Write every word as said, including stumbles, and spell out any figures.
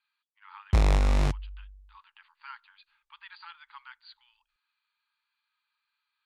you know, how they were, a bunch of the other different factors, but they decided to come back to school.